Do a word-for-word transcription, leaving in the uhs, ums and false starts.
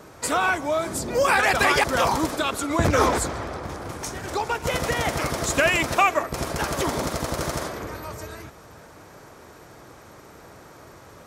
Tie, Woods! ¡Muérete ya! Rooftops and windows! ¡Combatiente! Stay in cover!